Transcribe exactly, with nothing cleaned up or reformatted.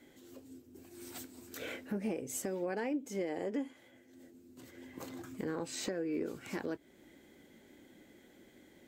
Okay, so what I did, and I'll show you how.